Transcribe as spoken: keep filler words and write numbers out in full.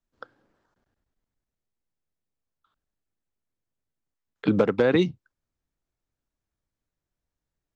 البربري.